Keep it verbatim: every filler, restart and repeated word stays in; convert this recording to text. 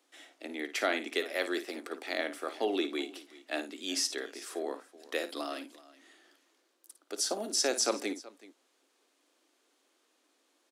and you're trying to get everything prepared for Holy Week and Easter before the deadline. But someone said something